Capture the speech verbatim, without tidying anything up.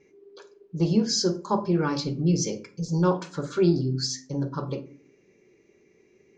The use of copyrighted music is not for free use in the public